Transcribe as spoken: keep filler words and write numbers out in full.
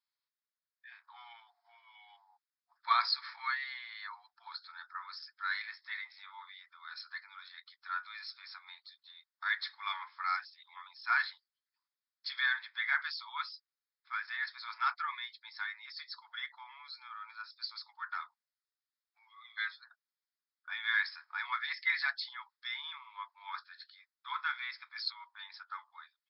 O, o, o passo foi o oposto, né? Para você, para eles terem desenvolvido essa tecnologia que traduz esse pensamento de articular uma frase, uma mensagem, tiveram de pegar pessoas, fazer as pessoas naturalmente pensarem nisso e descobrir como os neurônios das pessoas se comportavam. O inverso, né? A inversa. Aí uma vez que eles já tinham bem uma amostra de que toda vez que a pessoa pensa tal coisa,